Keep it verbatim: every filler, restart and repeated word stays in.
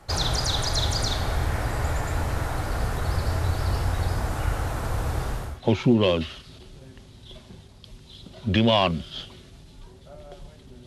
Asuras demands